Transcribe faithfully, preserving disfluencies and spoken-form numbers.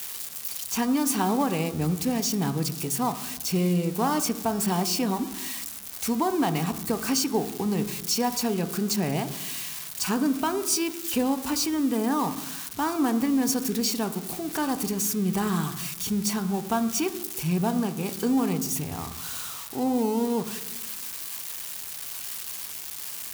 작년 사월에 명퇴하신 아버지께서 제과 직방사 시험 두 번 만에 합격하시고 오늘 지하철역 근처에 작은 빵집 개업하시는데요. 빵 만들면서 들으시라고 콩 깔아드렸습니다. 김창호 빵집 대박나게 응원해주세요. 오,